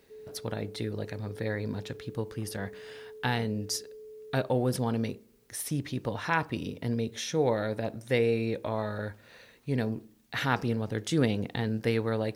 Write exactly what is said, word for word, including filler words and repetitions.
That's what I do. Like, I'm a very much a people pleaser, and I always want to make see people happy and make sure that they are, you know, happy in what they're doing. And they were like,